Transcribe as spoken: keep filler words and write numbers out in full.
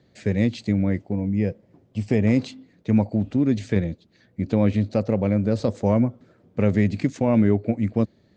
diferente, tem uma economia diferente, tem uma cultura diferente. Então, a gente está trabalhando dessa forma para ver de que forma eu, enquanto